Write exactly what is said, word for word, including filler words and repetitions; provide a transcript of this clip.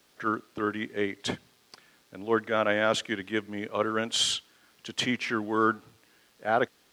thirty-eight. And Lord God, I ask you to give me utterance to teach your word adequately.